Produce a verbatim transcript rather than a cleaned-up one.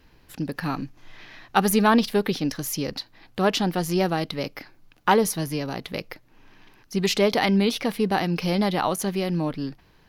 bekam. Aber sie war nicht wirklich interessiert. Deutschland war sehr weit weg. Alles war sehr weit weg. Sie bestellte einen Milchkaffee bei einem Kellner, der aussah wie ein Model.